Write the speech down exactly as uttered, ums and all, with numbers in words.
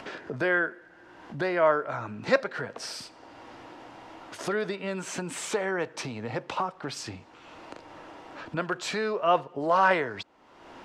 They're, they are um, hypocrites through the insincerity, the hypocrisy. Number two, of liars.